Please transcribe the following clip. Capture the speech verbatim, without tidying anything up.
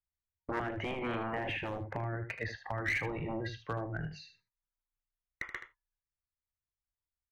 Madidi National Park is partially in this province.